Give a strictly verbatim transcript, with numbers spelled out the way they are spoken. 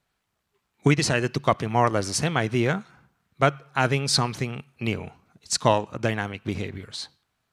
we decided to copy more or less the same idea, but adding something new. It's called dynamic behaviors.